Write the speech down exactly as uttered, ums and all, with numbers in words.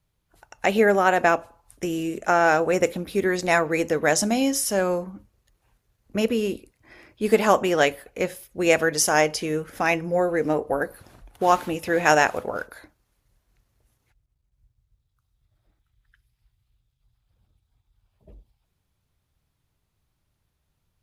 I hear a lot about the uh, way that computers now read the resumes, so maybe you could help me, like, if we ever decide to find more remote work, walk me through how that would work.